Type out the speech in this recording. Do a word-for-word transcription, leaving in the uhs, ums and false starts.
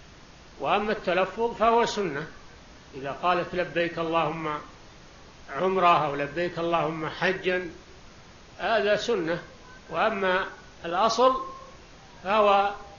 وأما التلفظ فهو سنة، إذا قالت لبيك اللهم عمرة أو لبيك اللهم حجا هذا سنة. وأما الأصل فهو